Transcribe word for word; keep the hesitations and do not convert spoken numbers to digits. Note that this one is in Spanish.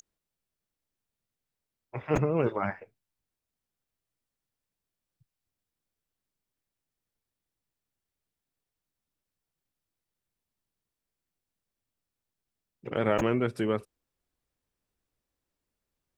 Me imagino. Realmente estoy bastante